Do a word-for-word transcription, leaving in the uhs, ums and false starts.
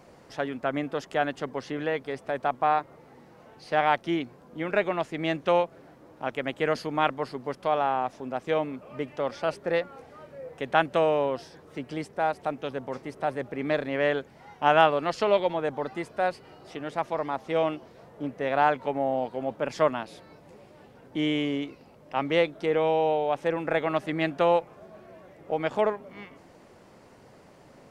Los ayuntamientos que han hecho posible que esta etapa se haga aquí, y un reconocimiento al que me quiero sumar, por supuesto, a la Fundación Víctor Sastre, que tantos ciclistas, tantos deportistas de primer nivel ha dado, no solo como deportistas, sino esa formación integral como, como personas. Y también quiero hacer un reconocimiento, o mejor,